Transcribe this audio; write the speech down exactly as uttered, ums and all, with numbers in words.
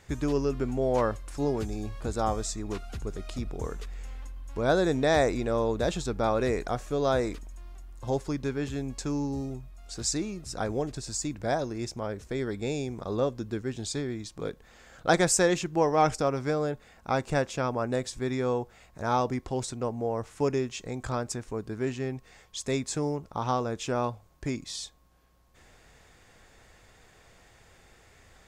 to do a little bit more fluently, because obviously with with a keyboard. But other than that, you know, that's just about it. I feel like hopefully Division two succeeds. I want it to succeed badly. It's my favorite game. I love the Division series. But like I said, it's your boy Rockstar the Villain. I'll catch y'all in my next video, and I'll be posting up more footage and content for Division. Stay tuned. I'll holla at y'all. Peace.